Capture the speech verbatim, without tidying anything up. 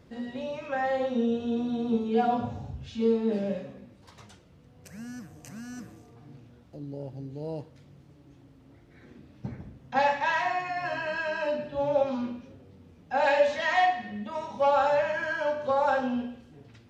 لمن يخشى الله الله أأنتم أشد خلقا